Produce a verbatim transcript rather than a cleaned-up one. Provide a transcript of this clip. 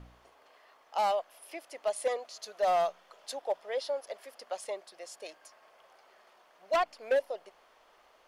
uh, fifty percent to the two corporations and fifty percent to the state. What method